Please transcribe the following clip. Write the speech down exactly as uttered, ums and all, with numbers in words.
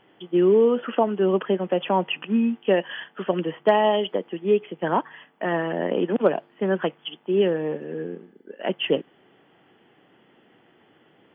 vidéo, sous forme de représentation en public, euh, sous forme de stages, d'ateliers, et cetera. Euh, et donc voilà, c'est notre activité euh, actuelle.